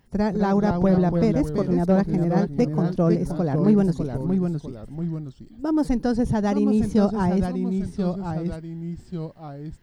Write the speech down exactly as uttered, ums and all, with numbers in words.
Laura Puebla Pérez, coordinadora general de control escolar. Muy buenos días. Muy buenos días. Muy buenos días. Vamos entonces a dar inicio a este